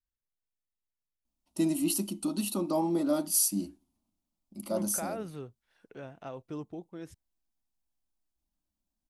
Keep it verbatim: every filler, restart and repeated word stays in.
Tendo em vista que todos estão dando o melhor de si em No cada série. caso, é, ah, pelo pouco conhecimento